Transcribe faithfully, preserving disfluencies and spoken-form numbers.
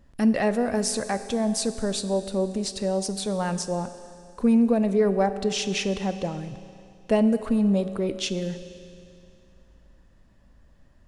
And ever as Sir Ector and Sir Percival told these tales of Sir Launcelot, Queen Guinevere wept as she should have died. Then the queen made great cheer.